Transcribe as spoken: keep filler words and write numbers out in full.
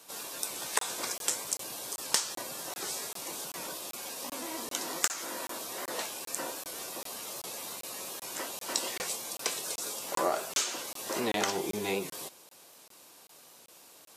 Right, now what you need